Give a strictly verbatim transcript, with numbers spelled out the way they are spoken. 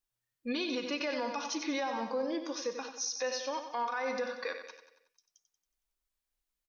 Mais il est également particulièrement connu pour ses participations en Ryder Cup.